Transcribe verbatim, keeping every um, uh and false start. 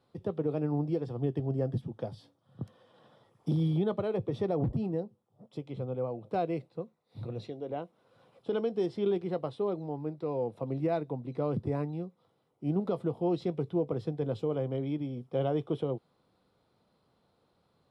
Esta pero ganan un día que esa familia tenga un día antes su casa. Y una palabra especial a Agustina, sé que ella no le va a gustar esto, conociéndola, solamente decirle que ella pasó algún momento familiar complicado este año y nunca aflojó y siempre estuvo presente en las obras de Mevir y te agradezco eso.